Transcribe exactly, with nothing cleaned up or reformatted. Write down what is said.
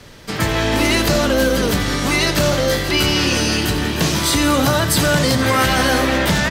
We're gonna, we're gonna be two hearts running wild.